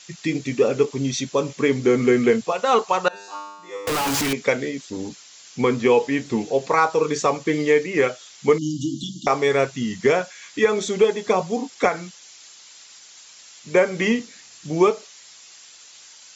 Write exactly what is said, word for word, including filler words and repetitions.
tidak ada penyisipan frame dan lain-lain. Padahal pada saat dia menampilkan itu, menjawab itu, operator di sampingnya dia menunjukkan kamera tiga yang sudah dikaburkan dan dibuat